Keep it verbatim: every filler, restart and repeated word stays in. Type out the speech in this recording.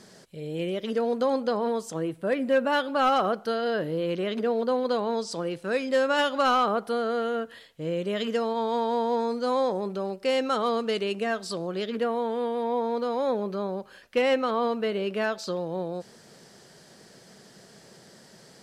Et les ridondondons sont les feuilles de barbatte, et les ridondondons sont les feuilles de barbatte, et les ridondondons qu'aiment les garçons, les ridondondons qu'aiment les garçons.